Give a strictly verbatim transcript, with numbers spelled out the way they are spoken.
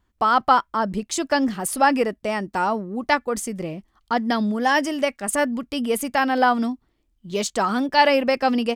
ಪಾಪ ಆ ಭಿಕ್ಷುಕಂಗ್ ಹಸ್ವಾಗಿರತ್ತೆ ಅಂತ ಊಟ ಕೊಡ್ಸಿದ್ರೆ ಅದ್ನ ಮುಲಾಜಿಲ್ದೇ ಕಸದ್ ಬುಟ್ಟಿಗ್ ಎಸಿತಾನಲ ಅವ್ನು, ಎಷ್ಟ್ ಅಹಂಕಾರ ಇರ್ಬೇಕ್ ಅವ್ನಿಗೆ!